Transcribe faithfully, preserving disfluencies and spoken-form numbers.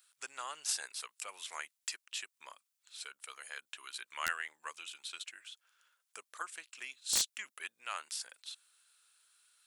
"The nonsense of fellows like Tip Chipmunk," said Featherhead to his admiring brothers and sisters. "The perfectly stupid nonsense."